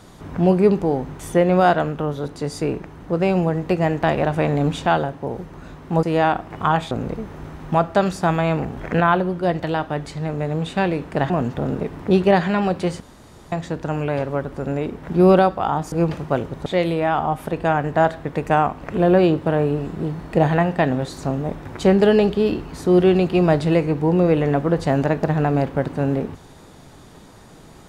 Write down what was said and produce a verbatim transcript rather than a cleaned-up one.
ముగింపు శనివారం రోజు వచ్చేసి ఉదయం ఒంటి గంట ఇరవై నిమిషాలకు ముగియ ఆస్తుంది. మొత్తం సమయం నాలుగు గంటల పద్దెనిమిది నిమిషాలు ఈ గ్రహణం ఉంటుంది. ఈ గ్రహణం వచ్చేసి నక్షత్రంలో ఏర్పడుతుంది. యూరప్ ఆస్గింపు పలుకుతుంది. ఆస్ట్రేలియా, ఆఫ్రికా, అంటార్కిటికాలలో ఈ ఈ గ్రహణం కనిపిస్తుంది. చంద్రునికి సూర్యునికి మధ్యలోకి భూమి వెళ్ళినప్పుడు చంద్రగ్రహణం ఏర్పడుతుంది.